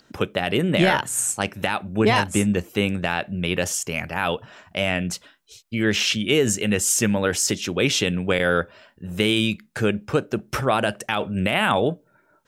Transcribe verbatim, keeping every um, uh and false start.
put that in there. Yes. Like that would yes. have been the thing that made us stand out. And here she is in a similar situation where they could put the product out now,